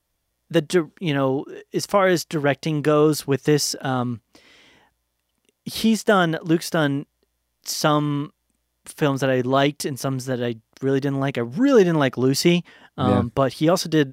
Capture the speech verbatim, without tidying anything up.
the, you know, as far as directing goes with this, um, he's done, Luke's done some films that I liked and some that I really didn't like. I really didn't like Lucy, um, yeah. but he also did